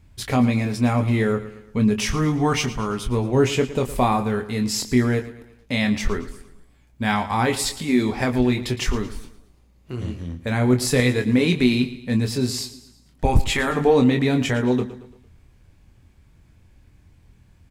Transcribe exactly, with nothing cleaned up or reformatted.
is coming and is now here, when the true worshipers will worship the Father in spirit and truth. Now, I skew heavily to truth. Mm-hmm. And I would say that maybe, and this is both charitable and maybe uncharitable,